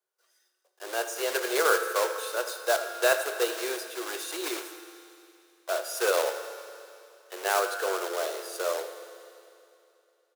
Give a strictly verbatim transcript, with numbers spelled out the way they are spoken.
And that's the end of an era, folks. That's that. That's what they used to receive uh, S I L, and now it's going away. So